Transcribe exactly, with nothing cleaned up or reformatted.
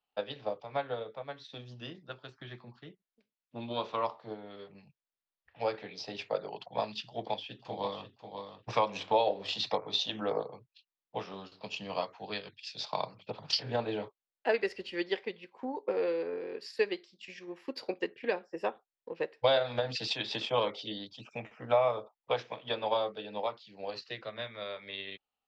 La ville va pas mal, heu, pas mal se vider d'après ce que j'ai compris. Donc bon, va falloir que, mmh, ouais, que j'essaye, je sais pas, de retrouver un petit groupe ensuite pour, heu, pour, heu, pour faire du sport ou si c'est pas possible, heu, bon je je continuerai à courir et puis ce sera ça fera très bien déjà. Ah oui, parce que tu veux dire que du coup, heu, ceux avec qui tu joues au foot seront peut-être plus là, c'est ça? En fait? Ouais, même c'est sûr c'est sûr, heu, qu'ils qu'ils seront plus là, heu, ouais je pen il y en aura, bah, il y en aura qui vont rester quand même, heu, mais